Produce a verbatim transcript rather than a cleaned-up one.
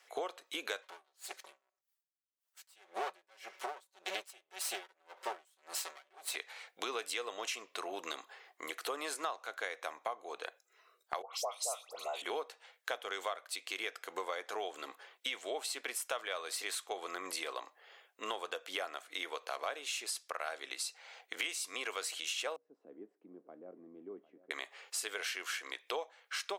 корт и готовился к нему. В те годы даже просто долететь до Северного полюса на самолете было делом очень трудным. Никто не знал, какая там погода. А уж посадка на лед, который в Арктике редко бывает ровным, и вовсе представлялось рискованным делом. Но Водопьянов и его товарищи справились. Весь мир восхищался советскими полярными летчиками, совершившими то, что